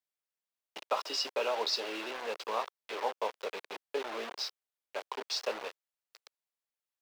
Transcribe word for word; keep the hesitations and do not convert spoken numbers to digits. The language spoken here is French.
Il participe alors aux séries éliminatoires et remporte avec les Penguins la Coupe Stanley.